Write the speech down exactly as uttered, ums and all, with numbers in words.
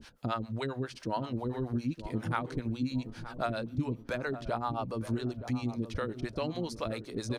um, where we're strong, where we're weak, and how can we uh, do a better job of really being the church. It's almost like as if